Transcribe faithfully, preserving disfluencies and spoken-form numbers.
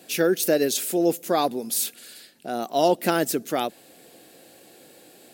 church that is full of problems, uh, all kinds of problems.